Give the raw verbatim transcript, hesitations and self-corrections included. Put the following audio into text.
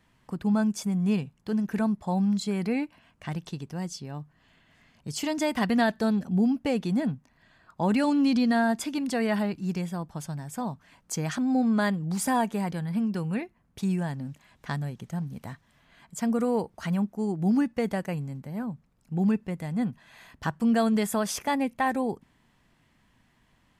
그 도망치는 일 또는 그런 범죄를 가리키기도 하지요. 출연자의 답에 나왔던 몸빼기는 어려운 일이나 책임져야 할 일에서 벗어나서 제 한 몸만 무사하게 하려는 행동을 비유하는 단어이기도 합니다. 참고로 관용구 몸을 빼다가 있는데요. 몸을 빼다는 바쁜 가운데서 시간을 따로